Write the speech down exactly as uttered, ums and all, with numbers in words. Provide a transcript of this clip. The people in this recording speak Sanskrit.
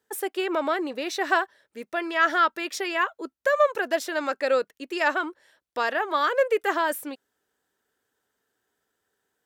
गतमासके मम निवेशः विपण्याः अपेक्षया उत्तमं प्रदर्शनम् अकरोत् इति अहं परमानन्दितः अस्मि।